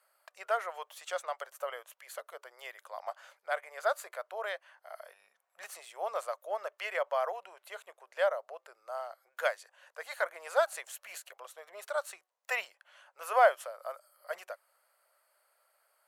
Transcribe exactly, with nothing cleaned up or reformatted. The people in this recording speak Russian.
И даже вот сейчас нам представляют список, это не реклама, организаций, которые лицензионно, законно переоборудуют технику для работы на газе. Таких организаций в списке областной администрации три. Называются они так: